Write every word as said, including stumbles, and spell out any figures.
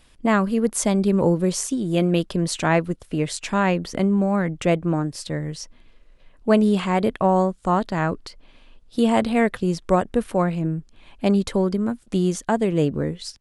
Now he would send him oversea and make him strive with fierce tribes and more dread monsters. When he had it all thought out, he had Heracles brought before him, and he told him of these other labors.